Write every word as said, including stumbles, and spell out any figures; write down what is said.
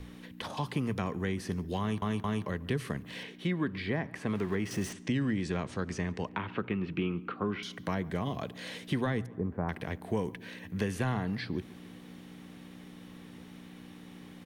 talking about race and why why are different. He rejects some of the racist theories about, for example, Africans being cursed by God. He writes, in fact, I quote, "The Zanj,